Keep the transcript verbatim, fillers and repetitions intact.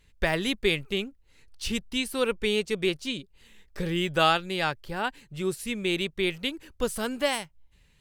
पैह्‌ली पेंटिंग छित्ती सौ रपेंऽ च बेची। खरीददार ने आखेआ जे उस्सी मेरी पेंटिंग पसंद ऐ!